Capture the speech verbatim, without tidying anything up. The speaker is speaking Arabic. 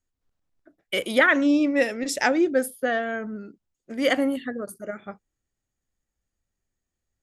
يعني م- مش قوي، بس آم، دي اغاني حلوه الصراحه.